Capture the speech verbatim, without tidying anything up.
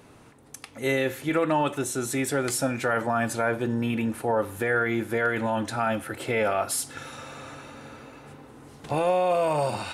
If you don't know what this is, these are the center drive lines that I've been needing for a very, very long time for Chaos. Oh,